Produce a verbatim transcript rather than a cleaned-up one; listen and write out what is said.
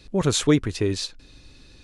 What a sweep it is.